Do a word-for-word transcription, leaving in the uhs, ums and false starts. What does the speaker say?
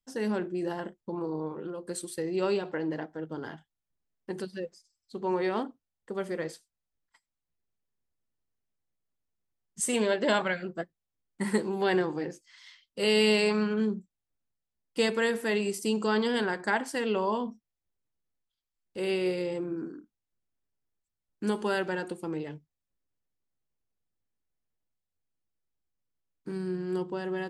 es olvidar como lo que sucedió y aprender a perdonar. Entonces, supongo yo que prefiero eso. Sí, mi última pregunta. Bueno, pues, em, ¿qué preferís? ¿Cinco años en la cárcel o em, no poder ver a tu familia? Mm, no poder ver a